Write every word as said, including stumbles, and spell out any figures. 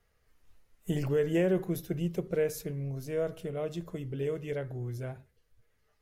Il guerriero è custodito presso il Museo archeologico ibleo di Ragusa.